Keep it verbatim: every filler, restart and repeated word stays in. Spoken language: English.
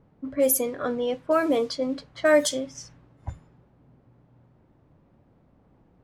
in prison on the aforementioned charges.